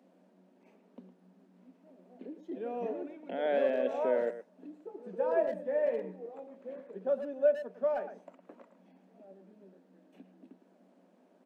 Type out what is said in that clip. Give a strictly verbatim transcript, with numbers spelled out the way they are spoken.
You know, all right, yeah, sure. To die is gain because we live for Christ.